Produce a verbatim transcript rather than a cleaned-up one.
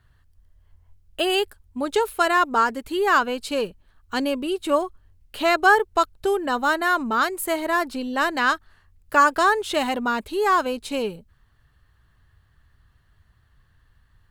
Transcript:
એક મુઝફ્ફરાબાદથી આવે છે અને બીજો ખૈબર પખ્તુનવાના માનસેહરા જિલ્લાના કાગાન શહેરમાંથી આવે છે.